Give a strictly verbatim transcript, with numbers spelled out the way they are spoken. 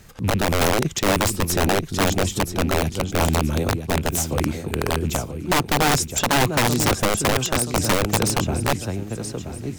budowlanych czy inwestycyjnych, w zależności od tego, jakie plany mają wobec swoich działów. Natomiast przy tej okazji zachęcam wszystkich zainteresowanych